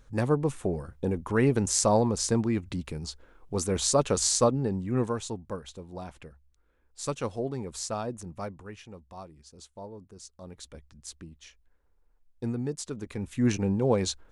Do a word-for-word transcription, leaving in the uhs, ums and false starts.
Never before, in a grave and solemn assembly of deacons, was there such a sudden and universal burst of laughter, such a holding of sides and vibration of bodies as followed this unexpected speech. In the midst of the confusion and noise,